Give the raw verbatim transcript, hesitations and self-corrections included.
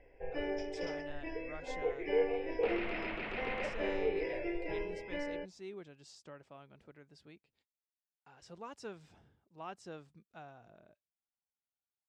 China and Russia and N S A and the Canadian Space Agency, which I just started following on Twitter this week. Uh, so lots of lots of uh,